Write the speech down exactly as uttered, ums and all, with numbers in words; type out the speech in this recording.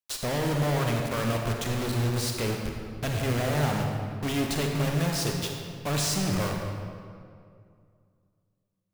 All morning for an opportunity to escape, and here I am. Will you take my message, or see her?